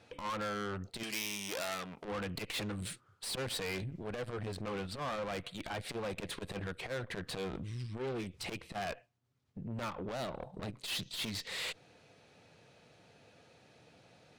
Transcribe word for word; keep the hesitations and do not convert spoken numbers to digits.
honor, duty, um, or an addiction of Cersei, whatever his motives are, like, I feel like it's within her character to really take that not well. Like, she, she's